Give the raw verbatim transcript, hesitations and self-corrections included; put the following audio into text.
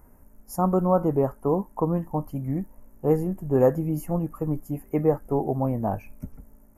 Saint-Benoît-d'Hébertot, commune contiguë, résulte de la division du primitif Hébertot au Moyen Âge.